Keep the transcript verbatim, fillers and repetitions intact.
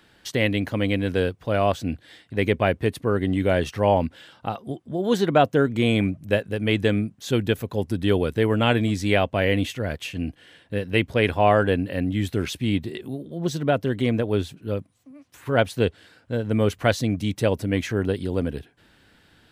standing coming into the playoffs, and they get by Pittsburgh, and you guys draw them. Uh, what was it about their game that, that made them so difficult to deal with? They were not an easy out by any stretch, and they played hard and, and used their speed. What was it about their game that was uh, perhaps the uh, the most pressing detail to make sure that you limited?